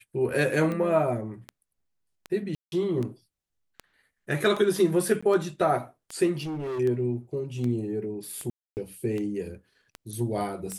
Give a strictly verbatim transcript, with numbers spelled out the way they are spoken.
Tipo, é, é uma. Ter bichinho. É aquela coisa assim, você pode estar sem dinheiro, com dinheiro, suja, feia, zoada,